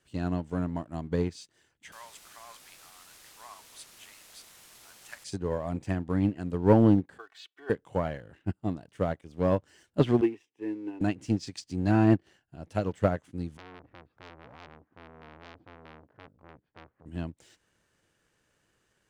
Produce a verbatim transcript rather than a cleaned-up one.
piano, Vernon Martin on bass, Charles Crosby on drums, James Texidor on tambourine, and the Roland Kirk Spirit Choir on that track as well. That was released in uh, nineteen sixty-nine, uh, title track from the from him.